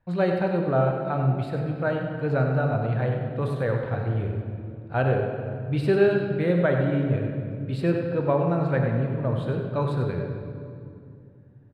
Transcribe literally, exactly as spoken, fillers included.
अनज्लायथारोब्ला आं बिसोरनिफ्राय गोजान जानानैहाय दस्रायाव थाहैयो आरो बिसोरो बेबायदियैनो बिसोर गोबाव नांज्लायनायनि उनावसो गावसोरो।